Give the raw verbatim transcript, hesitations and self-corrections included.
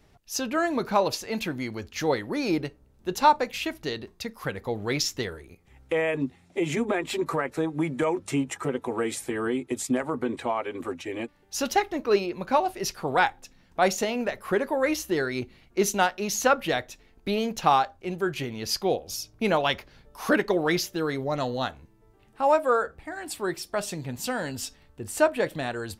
So during McAuliffe's interview with Joy Reid, the topic shifted to critical race theory. And as you mentioned correctly, we don't teach critical race theory. It's never been taught in Virginia. So technically, McAuliffe is correct by saying that critical race theory is not a subject being taught in Virginia schools. You know, like critical race theory one oh one. However, parents were expressing concerns that subject matter is